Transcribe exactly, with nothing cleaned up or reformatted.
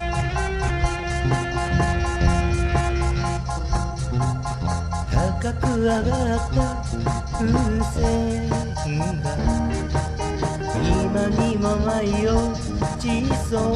高く上がった風船が今にも舞い落ちそう